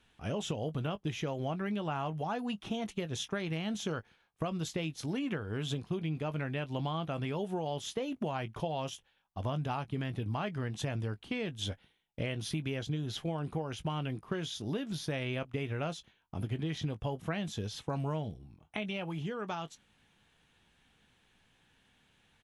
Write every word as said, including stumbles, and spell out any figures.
I also opened up the show wondering aloud why we can't get a straight answer from the state's leaders, including Governor Ned Lamont, on the overall statewide cost of undocumented migrants and their kids. And C B S News foreign correspondent Chris Livesay updated us on the condition of Pope Francis from Rome. And yeah, we hear about